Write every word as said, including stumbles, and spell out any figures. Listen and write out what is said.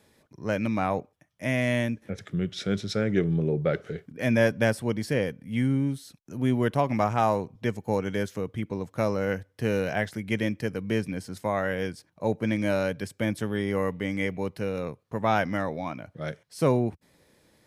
letting them out. And that's a commute to Cincinnati, give them a little back pay. And that that's what he said. Use, we were talking about how difficult it is for people of color to actually get into the business as far as opening a dispensary or being able to provide marijuana. Right. So